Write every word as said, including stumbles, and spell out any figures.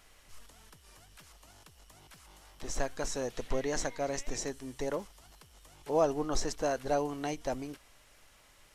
Te sacas, eh, te podría sacar este set entero. O algunos esta Dragon Knight también